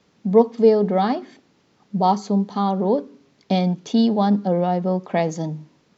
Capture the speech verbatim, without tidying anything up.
Brookvale Drive Bah Soon Pah Road and T one Arrival Crescent